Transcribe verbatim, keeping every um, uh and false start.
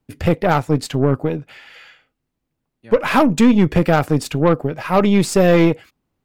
picked athletes to work with. Yep. But how do you pick athletes to work with? How do you say,